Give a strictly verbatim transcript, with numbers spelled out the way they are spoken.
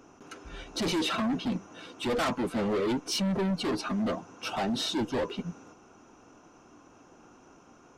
这些藏品绝大部分为清宫旧藏的传世作品。